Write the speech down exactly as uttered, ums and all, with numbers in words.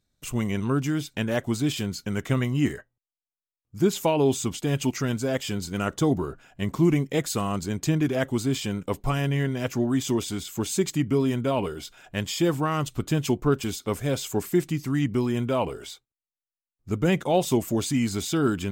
swing in mergers and acquisitions in the coming year. This follows substantial transactions in October, including Exxon's intended acquisition of Pioneer Natural Resources for sixty billion dollars and Chevron's potential purchase of Hess for fifty-three billion dollars. The bank also foresees a surge in